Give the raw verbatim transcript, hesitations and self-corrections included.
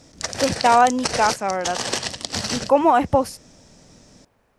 estaba en mi casa, ¿verdad? ¿Y cómo es posible?